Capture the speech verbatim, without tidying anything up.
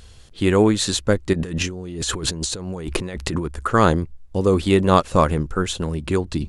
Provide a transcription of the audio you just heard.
He had always suspected that Julius was in some way connected with the crime, although he had not thought him personally guilty.